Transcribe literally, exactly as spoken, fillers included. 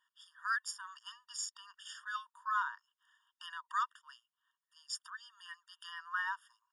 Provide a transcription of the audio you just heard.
he heard some indistinct shrill cry, and abruptly these three men began laughing.